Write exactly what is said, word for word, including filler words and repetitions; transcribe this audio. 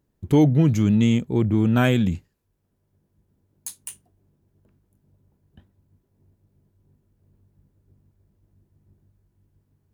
tó gùn jù ní odò Náìlì.